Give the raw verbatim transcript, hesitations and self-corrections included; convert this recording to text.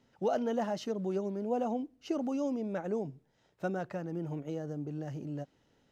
وأن لها شرب يوم ولهم شرب يوم معلوم، فما كان منهم عياذا بالله إلا